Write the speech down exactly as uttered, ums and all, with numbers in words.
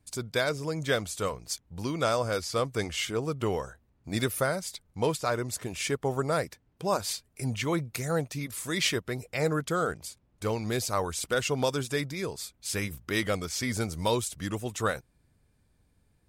to dazzling gemstones, Blue Nile has something she'll adore. Need it fast? Most items can ship overnight. Plus, enjoy guaranteed free shipping and returns. Don't miss our special Mother's Day deals. Save big on the season's most beautiful trend.